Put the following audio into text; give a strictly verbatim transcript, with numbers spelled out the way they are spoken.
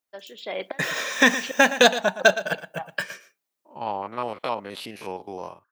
的是谁，但是哦，那我倒没听说过啊。